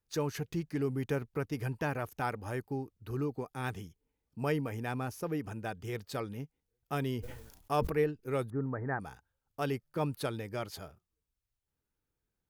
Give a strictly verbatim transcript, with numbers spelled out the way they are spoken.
चौँसट्ठी kilometre प्रतिघन्टा रफ्तार भएको धुलोको आँधी मई महिनामा सबैभन्दा धेर चल्ने अनि अप्रेल र जुन महिनामा अलिक कम चल्ने गर्छ।